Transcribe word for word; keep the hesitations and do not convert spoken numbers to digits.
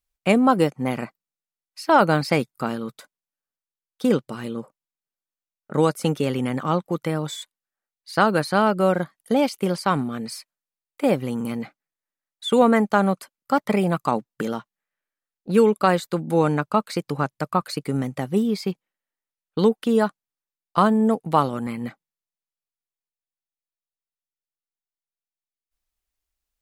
Emma Göttner. Saagan seikkailut. Kilpailu. Ruotsinkielinen alkuteos. Saga Sagor, läs tillsammans. Tävlingen. Suomentanut Katriina Kauppila. Julkaistu vuonna kaksituhattakaksikymmentäviisi. Lukija Annu Valonen.